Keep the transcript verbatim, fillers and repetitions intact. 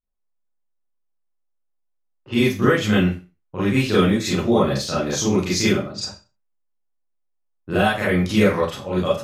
Keith Bridgman oli vihdoin yksin huoneessaan ja sulki silmänsä. Lääkärin kierrot olivat